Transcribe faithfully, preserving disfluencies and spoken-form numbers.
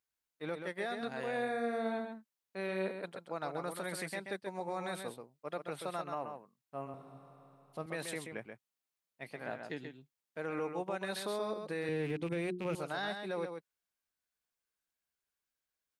Y los que quedan Ah, después, eh, ent- bueno, algunos son exigentes como con eso, otras personas no, son, son bien simples en general. chill. Pero lo ocupan eso de que tú pegues tu personaje y la cuestión.